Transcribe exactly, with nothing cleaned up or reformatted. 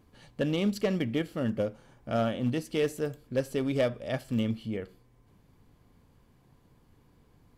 The names can be different. Uh, uh, in this case, uh, let's say we have F name here.